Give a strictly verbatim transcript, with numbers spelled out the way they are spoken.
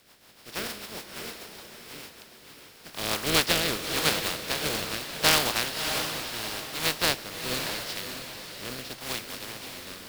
我觉得如果可以，呃，如果将来有机会的话，但是我们当然我还是希望就是因为在很多年前，人们是通过有的认识的，